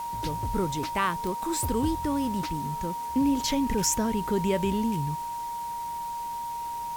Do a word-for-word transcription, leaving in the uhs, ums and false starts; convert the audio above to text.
progettato, costruito e dipinto nel centro storico di Avellino.